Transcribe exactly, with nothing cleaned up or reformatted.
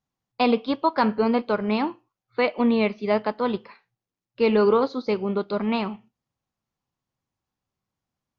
El equipo campeón del torneo fue Universidad Católica, que logró su segundo torneo.